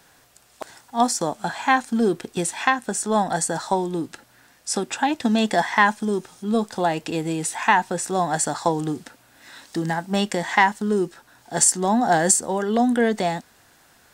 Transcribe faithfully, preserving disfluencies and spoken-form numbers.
Also, a half loop is half as long as a whole loop. So try to make a half loop look like it is half as long as a whole loop. Do not make a half loop as long as or longer than